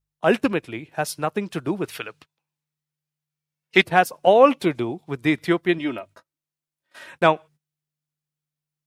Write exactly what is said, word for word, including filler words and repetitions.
ultimately has nothing to do with Philip. It has all to do with the Ethiopian eunuch. Now,